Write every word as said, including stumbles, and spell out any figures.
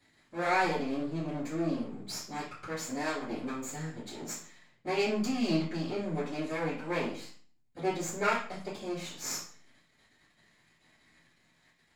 Variety in human dreams, like personality among savages, may indeed be inwardly very great, but it is not efficacious.